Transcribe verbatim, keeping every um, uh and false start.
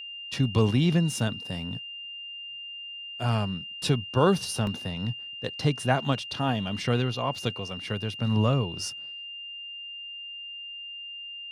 to believe in something, um, to birth something that takes that much time. I'm sure there was obstacles. I'm sure there's been lows.